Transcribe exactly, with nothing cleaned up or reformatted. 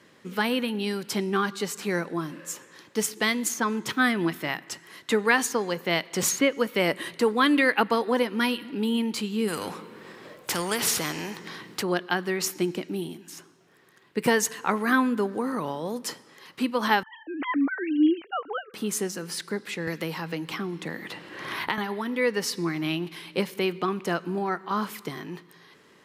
inviting you to not just hear it once, to spend some time with it, to wrestle with it, to sit with it, to wonder about what it might mean to you, to listen to what others think it means. Because around the world, people have pieces of scripture they have encountered. And I wonder this morning if they've bumped up more often